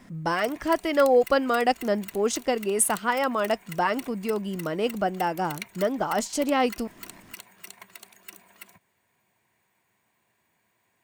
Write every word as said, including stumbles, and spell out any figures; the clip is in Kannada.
ಬ್ಯಾಂಕ್ ಖಾತೆನ ಓಪನ್ ಮಾಡಕ್ ನನ್ ಪೋಷಕರ್ಗೆ ಸಹಾಯ ಮಾಡಕ್ ಬ್ಯಾಂಕ್ ಉದ್ಯೋಗಿ ಮನೆಗ್ ಬಂದಾಗ ನಂಗ್ ಆಶ್ಚರ್ಯ ಆಯ್ತು.